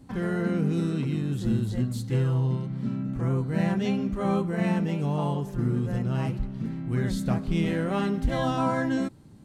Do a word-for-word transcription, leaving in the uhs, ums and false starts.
Who uses it still? Programming, programming all through the night. We're stuck here until our new